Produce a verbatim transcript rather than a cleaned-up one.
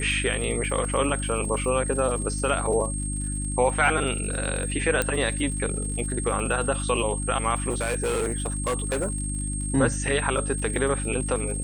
مش يعني مش هقول لك عشان برشلونه كده بس، لا هو هو فعلا في فرق تانية اكيد كان ممكن يكون عندها ده، خصوصا لو فرقه معاها فلوس عايزه تجيب صفقات وكده. بس هي حلاوه التجربه في ان انت من